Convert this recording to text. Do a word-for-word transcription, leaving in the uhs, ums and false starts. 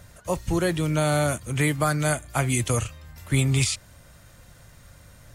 oppure di un Ray-Ban Aviator, quindi